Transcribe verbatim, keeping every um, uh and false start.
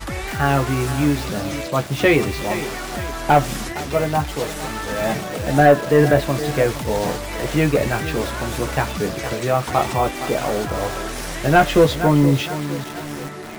how do you use them. So I can show you this one. I've, I've got a natural sponge here, and they're, they're the best ones to go for. If you get a natural sponge, look after it because they are quite hard to get hold of. The natural sponge